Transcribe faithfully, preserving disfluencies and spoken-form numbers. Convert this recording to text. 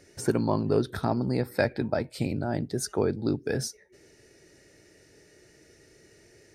listed among those commonly affected by canine discoid lupus.